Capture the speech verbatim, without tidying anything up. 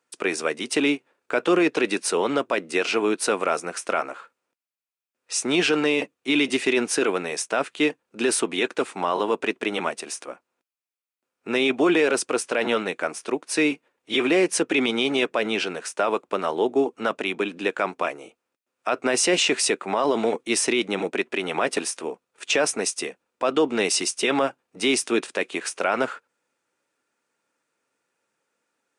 производителей, которые традиционно поддерживаются в разных странах. Сниженные или дифференцированные ставки для субъектов малого предпринимательства. Наиболее распространенной конструкцией является применение пониженных ставок по налогу на прибыль для компаний, относящихся к малому и среднему предпринимательству. В частности, подобная система действует в таких странах,